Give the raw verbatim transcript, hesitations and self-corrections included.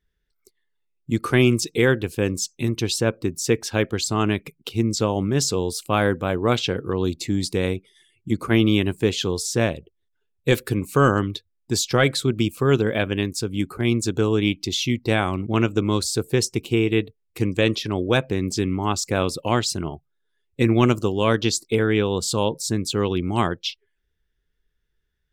Ukraine's air defense intercepted six hypersonic Kinzhal missiles fired by Russia early Tuesday, Ukrainian officials said. If confirmed, the strikes would be further evidence of Ukraine's ability to shoot down one of the most sophisticated conventional weapons in Moscow's arsenal, in one of the largest aerial assaults since early March.